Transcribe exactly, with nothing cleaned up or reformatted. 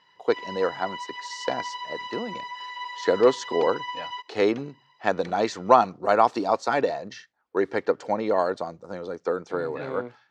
quick, and they were having success at doing it. Shedrow scored. Yeah. Caden had the nice run right off the outside edge where he picked up twenty yards on, I think it was like third and three or whatever. Mm-hmm.